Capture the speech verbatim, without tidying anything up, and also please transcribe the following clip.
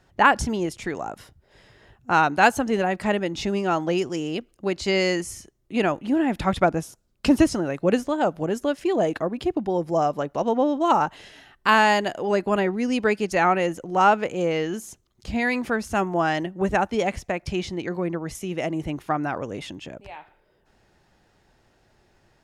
That to me is true love. Um, that's something that I've kind of been chewing on lately, which is, you know, you and I have talked about this consistently. Like, what is love? What does love feel like? Are we capable of love? Like, blah, blah, blah, blah, blah. And like, when I really break it down is love is caring for someone without the expectation that you're going to receive anything from that relationship. Yeah.